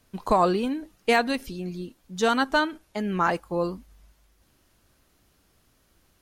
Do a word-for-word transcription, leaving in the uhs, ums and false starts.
Colin e ha due figli, Jonathan e Michael.